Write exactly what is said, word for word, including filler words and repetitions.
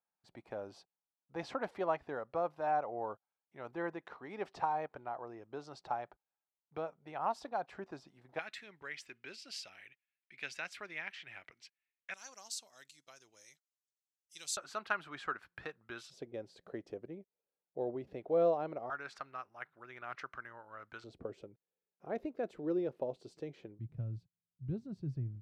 because they sort of feel like they're above that, or, you know, they're the creative type and not really a business type. But the honest to God truth is that you've got to embrace the business side, because that's where the action happens. And I would also argue, by the way, you know, so, sometimes we sort of pit business against creativity, or we think, well, I'm an artist, I'm not like really an entrepreneur or a business person. I think that's really a false distinction, because business is a